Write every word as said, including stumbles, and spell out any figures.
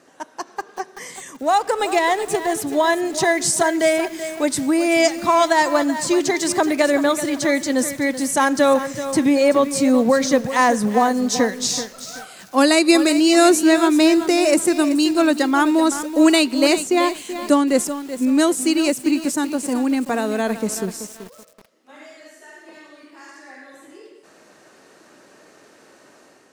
Welcome again to this One Church Sunday, which we call that when two churches come together, Mill City Church and Espiritu Santo, to be able to worship as one church. Hola y bienvenidos nuevamente. Este domingo lo llamamos una iglesia donde Mill City y Espíritu Santo se unen para adorar a Jesús.